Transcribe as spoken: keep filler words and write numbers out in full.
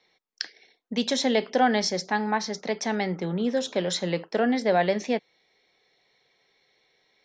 Dichos electrones están más estrechamente unidos que los electrones de valencia directa.